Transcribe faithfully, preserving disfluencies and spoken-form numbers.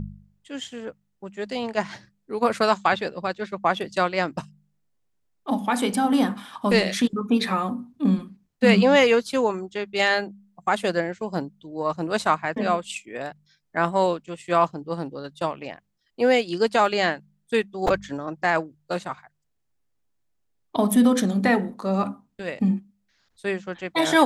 就是我觉得应该，如果说到滑雪的话，就是滑雪教练吧。哦，滑雪教练，哦，也对是一个非常，嗯对，因嗯，为尤其我们这边滑雪的人数很多，很多小孩子要对，学，然后就需要很多很多的教练，因为一个教练最多只能带五个小孩。哦，最多只能带五个，对，嗯。所以说这边，但是